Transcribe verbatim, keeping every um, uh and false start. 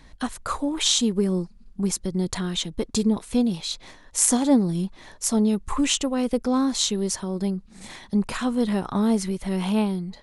"Of course she will," whispered Natasha, but did not finish. Suddenly, Sonia pushed away the glass she was holding and covered her eyes with her hand.